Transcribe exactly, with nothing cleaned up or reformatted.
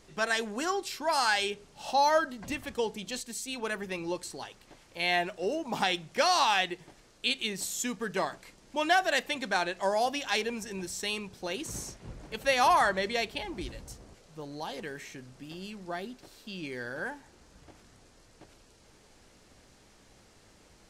but I will try hard difficulty just to see what everything looks like. And oh my god, it is super dark. Well, now that I think about it, are all the items in the same place? If they are, maybe I can beat it. The lighter should be right here.